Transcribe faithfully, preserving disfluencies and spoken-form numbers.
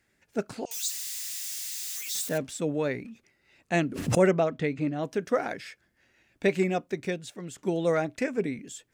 The closet three steps away. And what about taking out the trash? Picking up the kids from school or activities?